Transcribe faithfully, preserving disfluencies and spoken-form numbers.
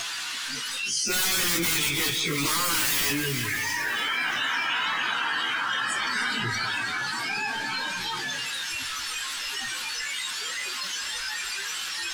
So you need to get your mind